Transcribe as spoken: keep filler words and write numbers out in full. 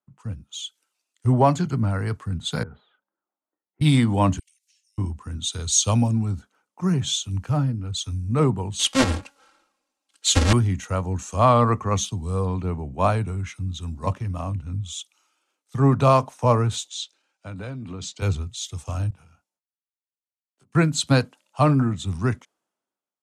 a prince, who wanted to marry a princess. He wanted a true princess, someone with grace and kindness and noble spirit. So he travelled far across the world, over wide oceans and rocky mountains, through dark forests and endless deserts to find her. The prince met hundreds of rich